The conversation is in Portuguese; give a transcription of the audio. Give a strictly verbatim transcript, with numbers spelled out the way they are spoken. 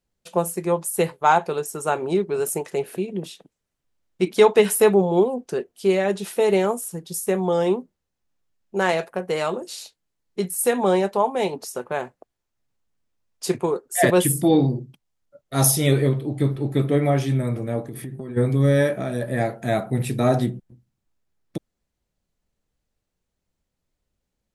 conseguir observar pelos seus amigos, assim, que têm filhos, e que eu percebo muito que é a diferença de ser mãe na época delas e de ser mãe atualmente, sabe qual é? Tipo, se É, você. tipo, assim, eu, eu- o que eu, o que eu tô imaginando, né? O que eu fico olhando é, a- é, a, é a quantidade